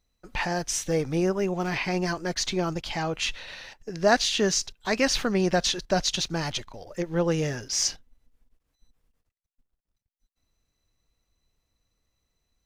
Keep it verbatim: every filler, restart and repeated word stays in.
pets, they immediately want to hang out next to you on the couch. That's just, I guess for me, that's just, that's just magical. It really is.